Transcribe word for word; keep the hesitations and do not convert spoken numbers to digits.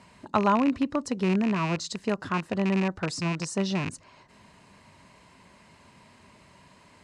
allowing people to gain the knowledge to feel confident in their personal decisions.